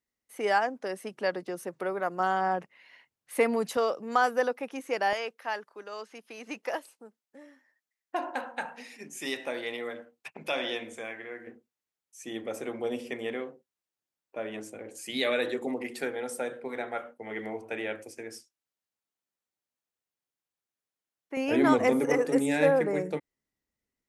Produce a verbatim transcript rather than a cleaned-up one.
universidad, entonces sí, claro, yo sé programar, sé mucho más de lo que quisiera de cálculos y físicas. Sí, está bien igual. Está bien, o sea, creo que sí, para ser un buen ingeniero, está bien saber. Sí, ahora yo como que echo de menos saber programar, como que me gustaría harto hacer eso. Sí, Hay un no, montón es, de es, es oportunidades que he chévere. puesto.